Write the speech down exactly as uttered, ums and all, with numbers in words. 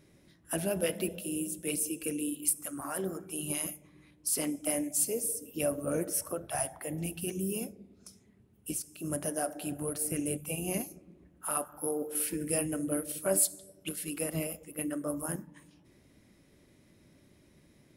Alphabetic keys basically इस्तेमाल होती हैं सेंटेंसेस या वर्ड्स को टाइप करने के लिए। इसकी मदद आप कीबोर्ड से लेते हैं। आपको फिगर नंबर फर्स्ट जो फिगर है, फिगर नंबर वन,